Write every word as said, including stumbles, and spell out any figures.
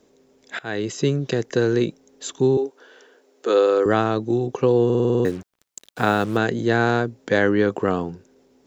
Hai Sing Catholic School, Veeragoo Close and Ahmadiyya Burial Ground